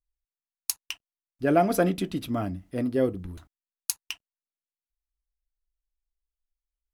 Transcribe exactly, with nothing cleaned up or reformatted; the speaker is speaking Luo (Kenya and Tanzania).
Jalang'o sani tiyo tich mane? En jaod bura.